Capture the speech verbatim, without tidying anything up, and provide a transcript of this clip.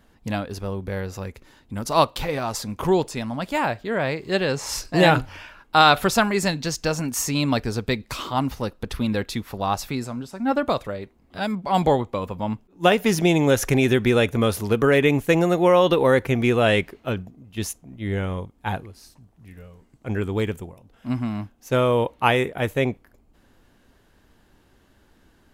you know, Isabelle Huppert is like, you know, it's all chaos and cruelty. And I'm like, yeah, you're right. It is. And, yeah. Uh, for some reason, it just doesn't seem like there's a big conflict between their two philosophies. I'm just like, no, they're both right. I'm on board with both of them. Life is Meaningless can either be like the most liberating thing in the world, or it can be like a just, you know, Atlas, you know, under the weight of the world. Mm-hmm. So I, I think